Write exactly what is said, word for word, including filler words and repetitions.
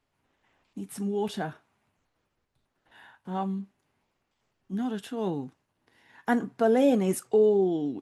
Need some water. Um, not at all. And Berlin is all